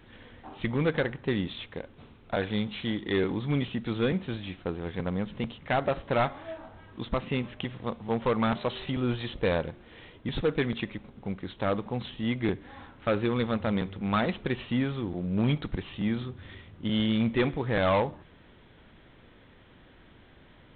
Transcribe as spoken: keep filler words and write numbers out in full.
Segunda característica, a gente, eh, os municípios, antes de fazer o agendamento, têm que cadastrar os pacientes que vão formar suas filas de espera. Isso vai permitir que, com que o Estado consiga fazer um levantamento mais preciso, ou muito preciso, e em tempo real,